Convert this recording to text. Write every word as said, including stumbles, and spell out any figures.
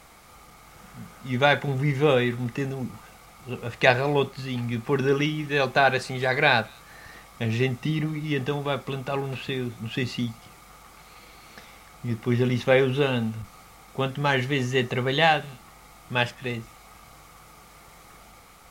E vai para um viveiro, metendo, a ficar ralotezinho, e pôr dali dele estar assim já grande. A gente tira e então vai plantá-lo no seu, no seu sítio. E depois ali se vai usando. Quanto mais vezes é trabalhado, mais cresce.